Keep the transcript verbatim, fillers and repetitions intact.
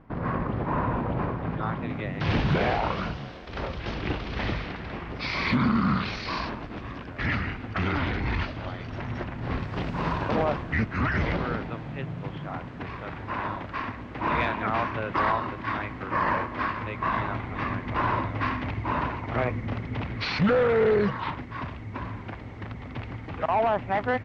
Not gonna get anything. What? Over the pistol shots. Again, they're all the, they're all the snipers. They can up from like. Snake! They're all our snipers?